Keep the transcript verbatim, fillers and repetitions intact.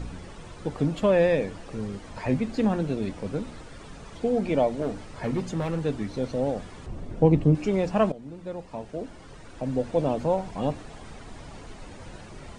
또 근처에 그 갈비찜 하는 데도 있거든? 소옥이라고 갈비찜 하는 데도 있어서 거기 둘 중에 사람 없는 데로 가고 밥 먹고 나서 아